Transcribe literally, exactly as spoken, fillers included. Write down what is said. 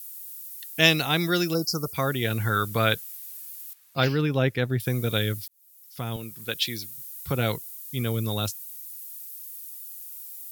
And I'm really late to the party on her, but I really like everything that I have found that she's put out, you know, in the last